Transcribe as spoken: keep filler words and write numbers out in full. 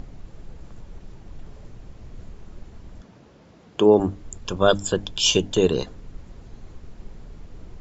том двадцать четыре.